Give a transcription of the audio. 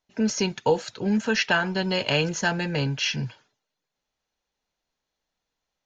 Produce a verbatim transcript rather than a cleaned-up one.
Eltern sind oft unverstandene, einsame Menschen.